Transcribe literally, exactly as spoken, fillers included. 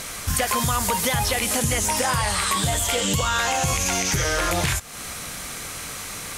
달콤함보단 짜릿한 내 스타일 Let's get wild, girl.